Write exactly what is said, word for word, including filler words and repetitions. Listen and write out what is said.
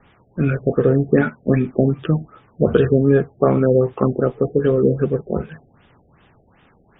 En la ocurrencia, en punto, la presión del spawner o contrapeso se volvió insoportable.